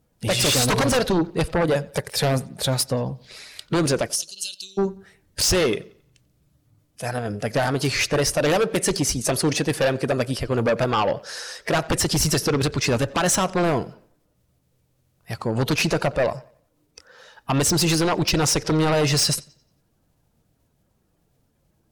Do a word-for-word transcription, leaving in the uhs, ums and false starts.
Ježiš, tak co, sto koncertů je v pohodě. Tak třeba, třeba sto. Dobře, tak sto koncertů při, já nevím, tak dáme těch čtyři sta, tak dáme pět set tisíc, tam jsou určitě firmky, tam takých jako nebude málo. Krát pět set tisíc, jestli to dobře počítáte, padesát milionů. Jako otočí ta kapela. A myslím si, že zrovna u Čina se k tomu měla, že se